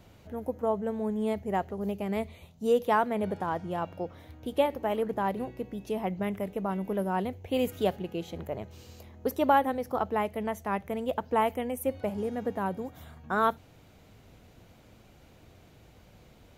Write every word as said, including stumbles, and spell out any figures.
आप लोगों को प्रॉब्लम होनी है, फिर आप लोगों ने कहना है ये क्या, मैंने बता दिया आपको, ठीक है। तो पहले बता रही हूँ कि पीछे हेडबैंड करके बालों को लगा लें, फिर इसकी एप्लीकेशन करें। उसके बाद हम इसको अप्लाई करना स्टार्ट करेंगे। अप्लाई करने से पहले मैं बता दूँ, आप